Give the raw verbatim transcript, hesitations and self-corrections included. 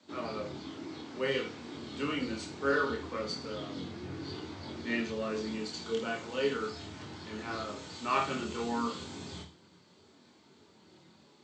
uh, way of doing this prayer request uh, evangelizing is to go back later and have, knock on the door,